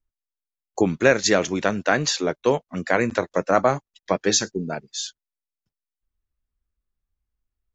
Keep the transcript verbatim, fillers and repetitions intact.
Complerts ja els vuitanta anys, l'actor encara interpretava papers secundaris.